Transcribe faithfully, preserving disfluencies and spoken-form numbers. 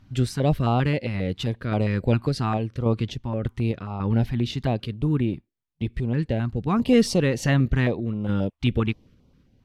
giusta da fare è cercare qualcos'altro che ci porti a una felicità che duri di più nel tempo. Può anche essere sempre un uh, tipo di